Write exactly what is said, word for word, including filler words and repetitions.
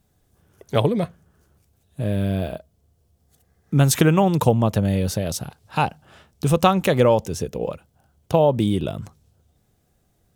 Jag håller med. Eh, men skulle någon komma till mig och säga så här, här, du får tanka gratis ett år. Ta bilen.